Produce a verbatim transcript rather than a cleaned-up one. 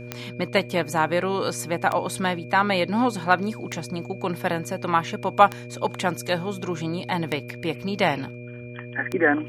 My teď v závěru Světa o osmé vítáme jednoho z hlavních účastníků konference, Tomáše Popa z občanského sdružení Envik. Pěkný den. Hezký den.